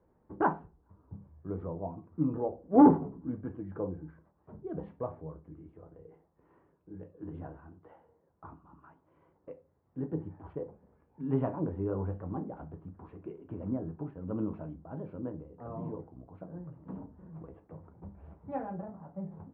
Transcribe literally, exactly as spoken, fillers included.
Plaf! Le savant, une roque, ouf, lui peste de cabeças. E a vez plafort, tu dis, les les gegantes. Ah, mamma. Les petits poussets. Les gegantes, c'est que vous êtes comme il y a un petit pousset qui gagnait les poussets. Non, non, ça n'y passe, ça m'aide. Io, come cosa. Questo. Io non andrò a